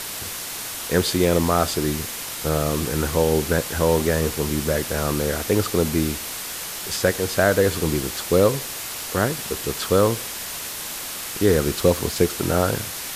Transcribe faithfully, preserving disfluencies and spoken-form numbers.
M C Animosity um, and the whole that whole game's gonna be back down there. I think it's gonna be the second Saturday. It's gonna be the twelfth, right? The, the twelfth. Yeah, the twelfth from six to nine.